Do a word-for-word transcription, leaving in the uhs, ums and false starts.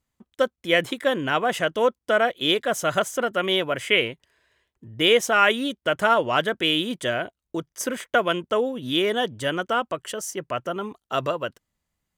सप्तत्यधिकनवशतोत्तरएकसहस्रतमे वर्षे देसायी तथा वाजपेयी च उत्सृष्टवन्तौ येन जनतापक्षस्य पतनम् अभवत्।